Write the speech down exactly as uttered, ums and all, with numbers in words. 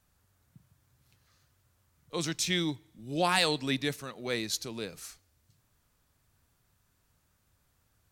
Those are two wildly different ways to live.